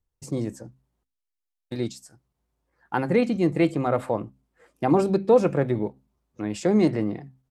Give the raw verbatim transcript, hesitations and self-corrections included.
снизится, увеличится. А на третий день третий марафон. Я, может быть, тоже пробегу, но еще медленнее.